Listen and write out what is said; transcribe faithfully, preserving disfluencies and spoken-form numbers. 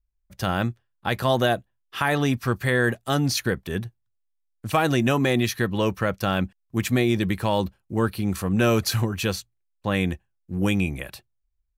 time. I call that highly prepared unscripted. And finally, no manuscript, low prep time, which may either be called working from notes or just plain winging it.